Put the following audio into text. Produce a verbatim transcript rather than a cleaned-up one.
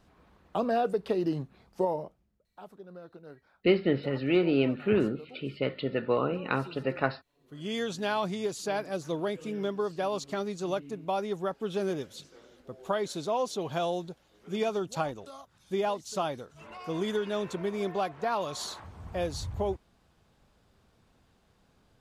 I'm advocating for African American. Business has really improved, he said to the boy after the custom. For years now, he has sat as the ranking member of Dallas County's elected body of representatives. But Price has also held the other title, the outsider, the leader known to many in Black Dallas as, quote,